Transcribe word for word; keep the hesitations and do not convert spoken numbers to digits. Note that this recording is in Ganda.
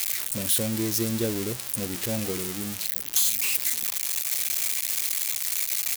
mu nsonga ez'enjawulo mu bitongole ebimu.